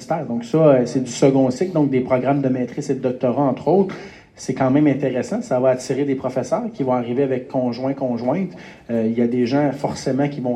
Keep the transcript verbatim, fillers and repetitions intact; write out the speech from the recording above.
Donc ça, c'est du second cycle, donc des programmes de maîtrise et de doctorat, entre autres. C'est quand même intéressant. Ça va attirer des professeurs qui vont arriver avec conjoints, conjointes. Euh, il y a des gens, forcément, qui vont